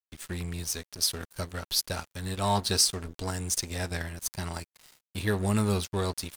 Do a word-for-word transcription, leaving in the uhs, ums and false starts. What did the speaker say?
free music to sort of cover up stuff, and it all just sort of blends together, and it's kind of like you hear one of those royalty